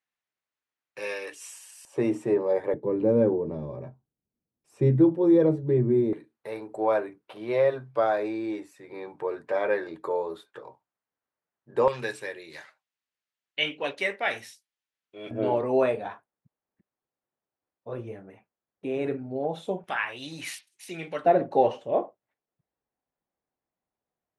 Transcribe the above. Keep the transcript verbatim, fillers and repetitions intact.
Es, sí, sí, me recordé de una ahora. Si tú pudieras vivir en cualquier país sin importar el costo, ¿dónde sería? En cualquier país. Ujú. Noruega. Óyeme, qué hermoso país, sin importar el costo.